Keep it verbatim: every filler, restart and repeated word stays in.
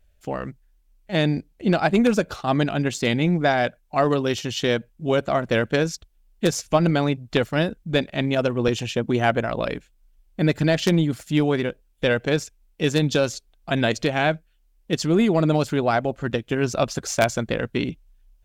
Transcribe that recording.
form. And, you know, I think there's a common understanding that our relationship with our therapist is fundamentally different than any other relationship we have in our life. And the connection you feel with your therapist isn't just a nice to have. It's really one of the most reliable predictors of success in therapy.